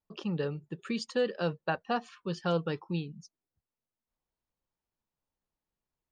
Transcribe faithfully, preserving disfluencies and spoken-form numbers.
In the Royal Kingdom, the priesthood of Bapef was held by queens.